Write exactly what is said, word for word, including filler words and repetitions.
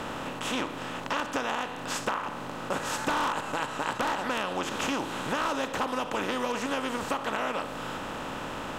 cute. After that, stop. Stop. Batman was cute. Now they're coming up with heroes you never even fucking heard of.